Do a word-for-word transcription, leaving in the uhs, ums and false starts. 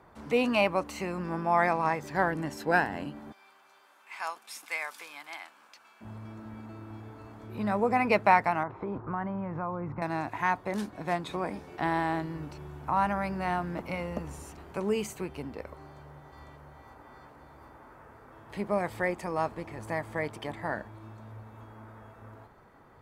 Being able to memorialize her in this way helps there be an end. You know, we're going to get back on our feet. Money is always going to happen eventually, and honoring them is the least we can do. People are afraid to love because they're afraid to get hurt.